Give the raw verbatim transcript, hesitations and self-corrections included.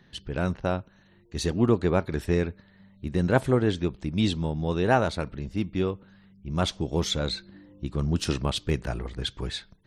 esperanza que seguro que va a crecer y tendrá flores de optimismo moderadas al principio y más jugosas y con muchos más pétalos después.